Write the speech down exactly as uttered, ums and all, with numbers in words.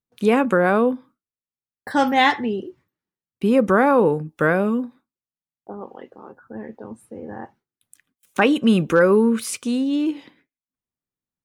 Yeah, bro. Come at me. Be a bro, bro. Oh my god, Claire, don't say that. Fight me, broski.